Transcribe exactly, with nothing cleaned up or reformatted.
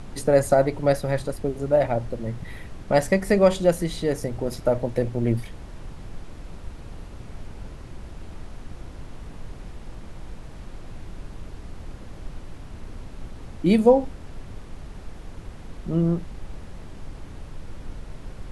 estressado e começa o resto das coisas a dar errado também. Mas o que é que você gosta de assistir assim, quando você tá com tempo livre? Evil? Hum,